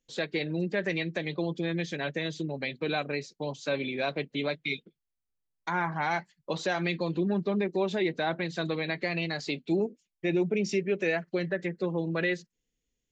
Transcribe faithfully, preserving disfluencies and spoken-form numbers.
O sea, que nunca tenían también, como tú me mencionaste en su momento, la responsabilidad afectiva que ajá, o sea, me contó un montón de cosas y estaba pensando, ven acá, nena, si tú desde un principio te das cuenta que estos hombres